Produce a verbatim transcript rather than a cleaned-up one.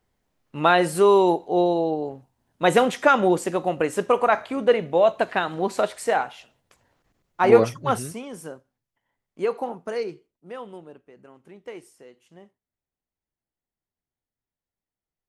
Mas o, o... Mas é um de camurça que eu comprei. Se você procurar Kildare Bota camurça, eu acho que você acha. Aí eu Boa. tinha uma Uhum. cinza e eu comprei meu número, Pedrão, trinta e sete, né?